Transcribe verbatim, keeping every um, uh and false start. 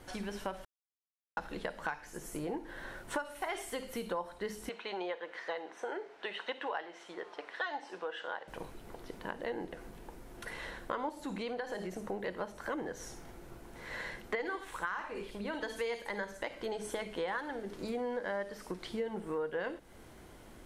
fachlicher Praxis sehen, verfestigt sie doch disziplinäre Grenzen durch ritualisierte Grenzüberschreitung. Zitat Ende. Man muss zugeben, dass an diesem Punkt etwas dran ist. Dennoch frage ich mich, und das wäre jetzt ein Aspekt, den ich sehr gerne mit Ihnen äh, diskutieren würde,